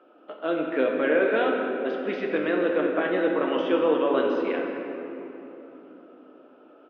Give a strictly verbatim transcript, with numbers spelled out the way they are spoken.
en què aparega explícitament la campanya de promoció del valencià.